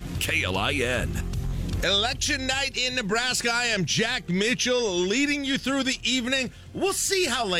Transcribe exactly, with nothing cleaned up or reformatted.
K L I N. Election night in Nebraska. I am Jack Mitchell leading you through the evening. We'll see how late